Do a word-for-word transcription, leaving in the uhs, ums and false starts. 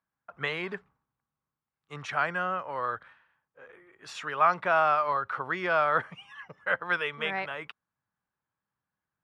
made in China or uh, Sri Lanka or Korea or wherever they make right. Nike.